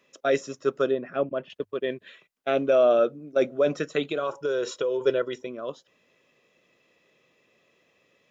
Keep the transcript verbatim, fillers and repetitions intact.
spices to put in, how much to put in, and uh, like when to take it off the stove and everything else.